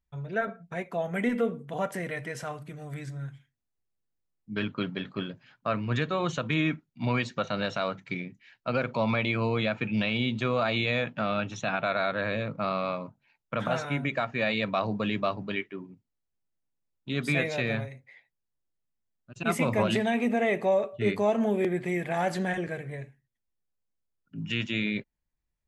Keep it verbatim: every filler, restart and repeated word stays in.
मतलब भाई कॉमेडी तो बहुत सही रहती है साउथ की मूवीज में। बिल्कुल बिल्कुल। और मुझे तो सभी मूवीज पसंद है साउथ की। अगर कॉमेडी हो या फिर नई जो आई है, अ, जैसे आर आर आर है, अ, प्रभास की भी हाँ काफी आई है, बाहुबली, बाहुबली टू, ये भी सही अच्छे बात है है। भाई। अच्छा, आप इसी हॉली। कंचना की तरह एक और जी एक और मूवी भी थी राजमहल करके। जी जी।